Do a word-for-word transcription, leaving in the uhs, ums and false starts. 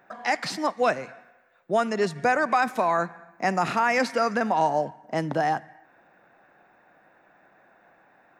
excellent way, one that is better by far and the highest of them all, and that